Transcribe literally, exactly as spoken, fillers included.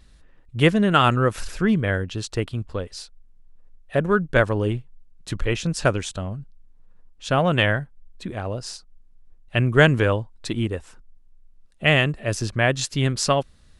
given in honor of three marriages taking place: Edward Beverley to Patience Heatherstone, Challoner to Alice, and Grenville to Edith. And, as His Majesty himself